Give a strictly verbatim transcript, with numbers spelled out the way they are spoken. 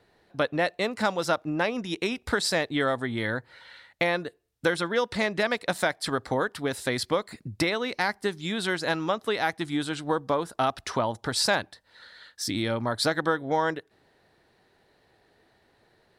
But net income was up ninety-eight percent year over year. And there's a real pandemic effect to report with Facebook. Daily active users and monthly active users were both up twelve percent. C E O Mark Zuckerberg warned